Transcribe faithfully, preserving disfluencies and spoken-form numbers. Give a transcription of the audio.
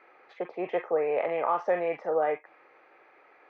strategically, and you also need to, like